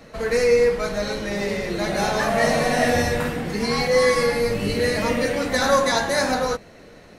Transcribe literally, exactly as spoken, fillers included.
बड़े बदलने लगा है, धीरे धीरे हम बिल्कुल तैयार होके आते हैं हर रोज।